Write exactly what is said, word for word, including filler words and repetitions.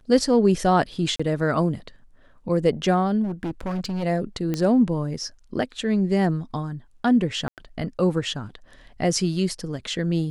Little we thought he should ever own it, or that John would be pointing it out to his own boys, lecturing them on undershot and overshot, as he used to lecture me.